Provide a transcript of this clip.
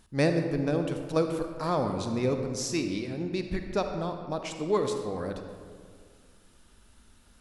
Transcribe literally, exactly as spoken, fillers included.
Men have been known to float for hours in the open sea and be picked up not much the worse for it.